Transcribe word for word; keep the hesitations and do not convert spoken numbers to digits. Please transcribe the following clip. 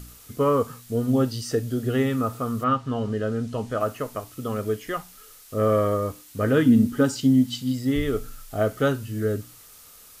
Je sais pas, bon, moi dix-sept degrés, ma femme vingt, non, on met la même température partout dans la voiture. Euh, bah là, il y a une place inutilisée à la place du...